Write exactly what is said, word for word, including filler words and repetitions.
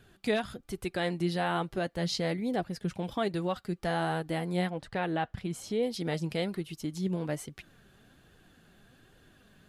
cœur, t'étais quand même déjà un peu attachée à lui, d'après ce que je comprends, et de voir que ta dernière, en tout cas, l'appréciait, j'imagine quand même que tu t'es dit, bon, bah, c'est plus...